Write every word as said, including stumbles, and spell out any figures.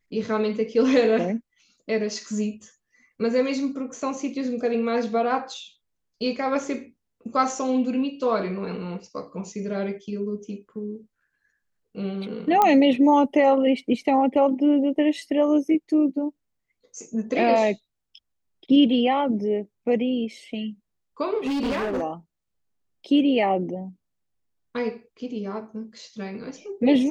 e realmente aquilo era, era esquisito. Mas é mesmo porque são sítios um bocadinho mais baratos e acaba a ser quase só um dormitório, não é? Não se pode considerar aquilo tipo... Um... Não, é mesmo um hotel, isto, isto é um hotel de, de três estrelas e tudo. De três? Uh, Kyriade, Paris, sim. Como? Kyriade? Kyriade. Ai, Kyriade, que estranho. Mas